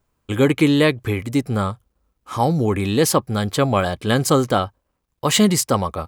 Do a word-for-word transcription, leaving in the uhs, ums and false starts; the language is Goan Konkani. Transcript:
रायगड किल्ल्याक भेट दितना हांव मोडिल्ल्या सपनांच्या मळांतल्यान चलतां अशें दिसता म्हाका.